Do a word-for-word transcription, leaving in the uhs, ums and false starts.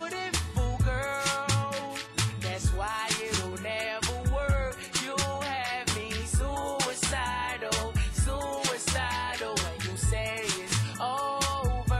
beautiful girl. That's why it'll never work. You have me suicidal, suicidal when you say it's over.